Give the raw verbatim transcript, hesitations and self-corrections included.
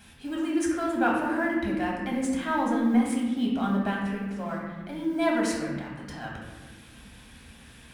He would leave his clothes about for her to pick up and his towels in a messy heap on the bathroom floor, and he never scrubbed out the tub.